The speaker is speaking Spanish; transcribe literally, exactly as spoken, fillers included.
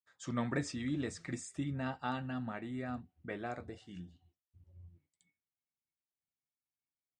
Su nombre civil es Cristina Ana María Velarde Gil.